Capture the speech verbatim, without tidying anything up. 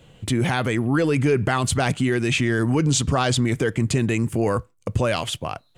to have a really good bounce back year this year. It wouldn't surprise me if they're contending for a playoff spot.